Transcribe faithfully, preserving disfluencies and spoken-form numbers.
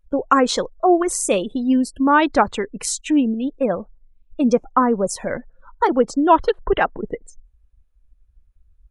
though I shall always say he used my daughter extremely ill, and if I was her, I would not have put up with it."